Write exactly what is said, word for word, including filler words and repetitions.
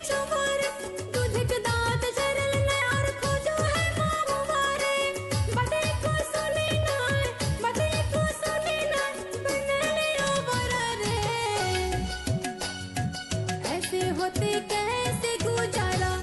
होते कैसे गुजारा।